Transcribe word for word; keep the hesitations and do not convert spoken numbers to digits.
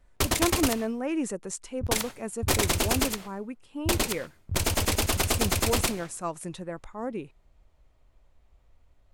The gentlemen and ladies at this table look as if they wondered why we came here. We seem forcing ourselves into their party.